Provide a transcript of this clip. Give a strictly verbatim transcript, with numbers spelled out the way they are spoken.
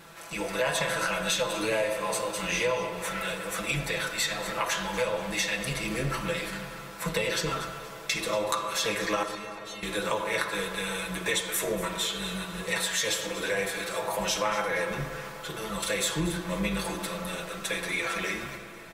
die onderuit zijn gegaan. Dus zelfs bedrijven als, als een Shell of een, of een Imtech, die zijn, of een AkzoNobel, die zijn niet immuun gebleven voor tegenslagen. Je ziet ook, zeker het laatste jaar, dat ook echt de, de, de best performance, de, de echt succesvolle bedrijven het ook gewoon zwaarder hebben. Ze doen het nog steeds goed, maar minder goed dan, dan twee, drie jaar geleden.